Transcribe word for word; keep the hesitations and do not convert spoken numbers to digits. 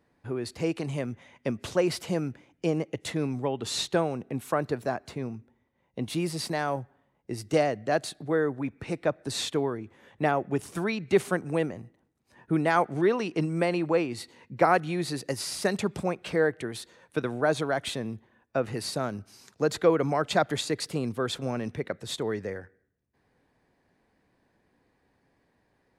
who has taken him and placed him in a tomb, rolled a stone in front of that tomb. And Jesus now is dead. That's where we pick up the story. Now, with three different women who now really, in many ways, God uses as center point characters for the resurrection of his son. Let's go to Mark chapter sixteen, verse one, and pick up the story there.